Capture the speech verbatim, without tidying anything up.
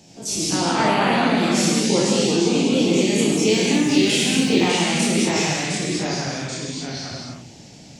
请到二零二一年新国际文旅链接的总监，也是给大家介绍。